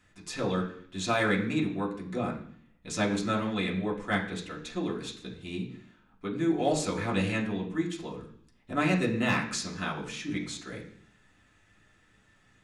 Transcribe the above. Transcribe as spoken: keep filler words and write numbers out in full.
the tiller desiring me to work the gun, as I was not only a more practiced artillerist than he, but knew also how to handle a breech loader, and I had the knack somehow of shooting straight.